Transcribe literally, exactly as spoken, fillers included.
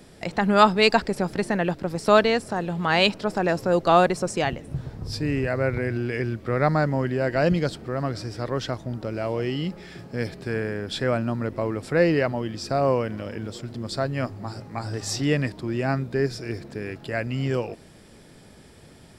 Estas nuevas becas que se ofrecen a los profesores, a los maestros, a los educadores sociales. Sí, a ver, el, el programa de movilidad académica es un programa que se desarrolla junto a la O E I, este, lleva el nombre Paulo Freire, ha movilizado en, lo, en los últimos años más, más de cien estudiantes este, que han ido